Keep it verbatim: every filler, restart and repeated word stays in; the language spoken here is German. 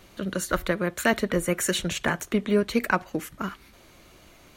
und ist auf der Webseite der Sächsischen Staatsbibliothek abrufbar.